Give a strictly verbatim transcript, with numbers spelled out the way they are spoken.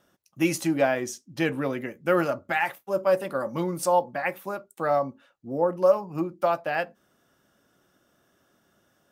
these two guys did really good. There was a backflip, I think, or a moonsault backflip from Wardlow. Who thought that